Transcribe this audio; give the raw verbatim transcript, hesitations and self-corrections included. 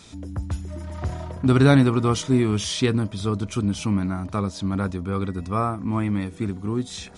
Dobar dan i dobrodošli u još jednu epizodu Čudne šume na talasima Radio Beograda dva. Moje ime je Filip Grujić,